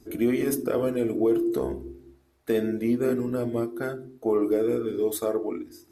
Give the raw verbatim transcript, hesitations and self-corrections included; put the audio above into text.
La criolla estaba en el huerto, tendida en una hamaca colgada de dos árboles.